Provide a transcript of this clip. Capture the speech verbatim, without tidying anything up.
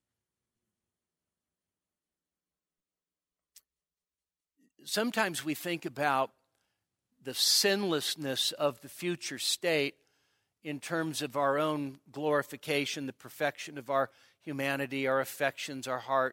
Sometimes we think about the sinlessness of the future state in terms of our own glorification, the perfection of our humanity, our affections, our heart,